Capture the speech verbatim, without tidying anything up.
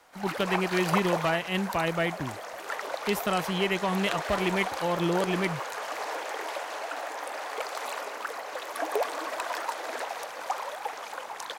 Put कर देंगे तो ये zero by N pi by two. इस तरह से ये देखो हमने अपर लिमिट और लोअर लिमिट